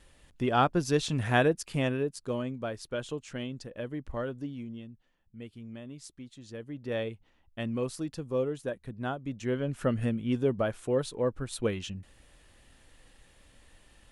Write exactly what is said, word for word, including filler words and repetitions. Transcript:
The opposition had its candidates going by special train to every part of the Union, making many speeches every day, and mostly to voters that could not be driven from him either by force or persuasion.